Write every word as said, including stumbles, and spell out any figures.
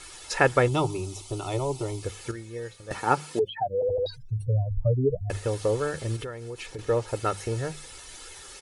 had by no means been idle during the three years and a half which had elapsed since they all partied at Hillsover, and during which the girls had not seen her.